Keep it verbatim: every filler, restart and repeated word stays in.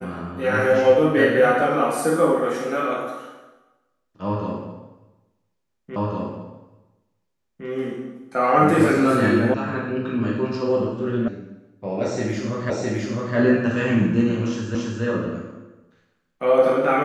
ما يعني فيش الموضوع بي- حد. بيعتمد على الثقة والراشونال أكتر. اه طبعا. اه طبعا. امم طب عملت انت ايه في ال... مثلا في يعني ال... امتحانك ممكن ما يكونش هو دكتور المادة، هو بس بيشوفك بس بيشوفك هل انت فاهم الدنيا ماشيه ازاي ازاي ولا لا. اه طب انت